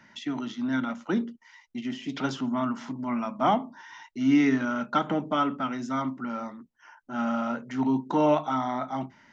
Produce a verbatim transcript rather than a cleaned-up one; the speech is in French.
Je suis originaire d'Afrique et je suis très souvent le football là-bas. Et euh, quand on parle, par exemple, euh, du record en, en